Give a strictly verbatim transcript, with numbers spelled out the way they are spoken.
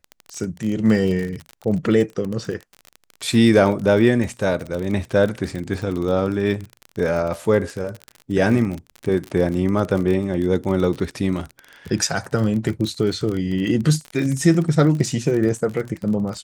sentirme completo, no sé. Sí, da, da bienestar, da bienestar, te sientes saludable, te da fuerza y ánimo, te, te anima también, ayuda con el autoestima. Exactamente, justo eso. Y, y, pues te- siento que es algo que sí se debería estar practicando más.